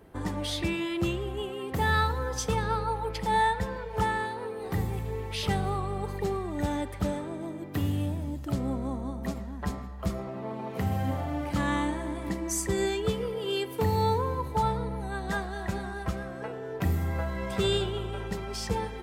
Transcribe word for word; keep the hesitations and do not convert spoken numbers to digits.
是你到小城来，收获特别多，看似一幅画，听像